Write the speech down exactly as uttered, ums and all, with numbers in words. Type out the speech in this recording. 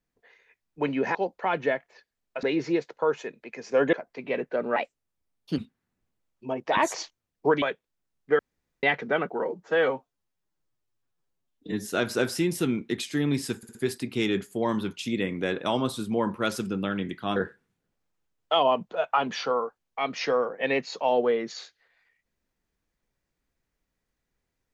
when you have a project, a laziest person, because they're going to get it done right. Hmm. Like, that's pretty much very in the academic world, too. It's I've I've seen some extremely sophisticated forms of cheating that almost is more impressive than learning the concept. Oh, I'm I'm sure. I'm sure. And it's always